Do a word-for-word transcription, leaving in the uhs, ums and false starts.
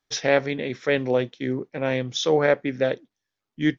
having a friend like you, and I am so happy that you